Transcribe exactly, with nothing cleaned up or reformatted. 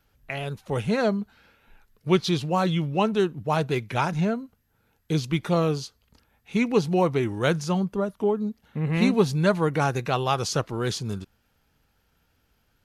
And for him, which is why you wondered why they got him, is because he was more of a red zone threat, Gordon. Mm-hmm. He was never a guy that got a lot of separation in the